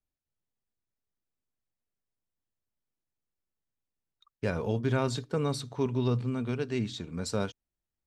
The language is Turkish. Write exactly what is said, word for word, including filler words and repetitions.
Ya o birazcık da nasıl kurguladığına göre değişir. Mesela